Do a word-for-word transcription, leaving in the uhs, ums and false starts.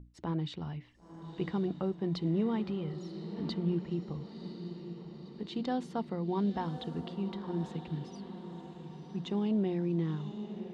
Spanish life, becoming open to new ideas and to new people. But she does suffer one bout of acute homesickness. We join Mary now